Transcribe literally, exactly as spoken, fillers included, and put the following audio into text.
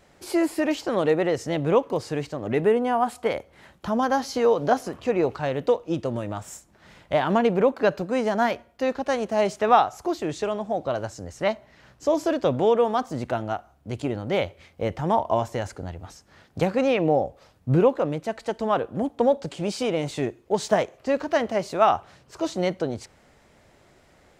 練習する人のレベルですね、ブロックをする人のレベルに合わせて球出しを出す距離を変えるといいと思います。えー、あまりブロックが得意じゃないという方に対しては少し後ろの方から出すんですね。そうするとボールを待つ時間ができるので、えー、球を合わせやすくなります。逆にもうブロックがめちゃくちゃ止まる、もっともっと厳しい練習をしたいという方に対しては少しネットに